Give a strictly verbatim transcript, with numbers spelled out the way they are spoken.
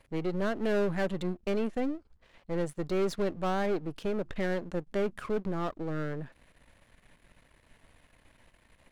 They did not know how to do anything, and as the days went by, it became apparent that they could not learn.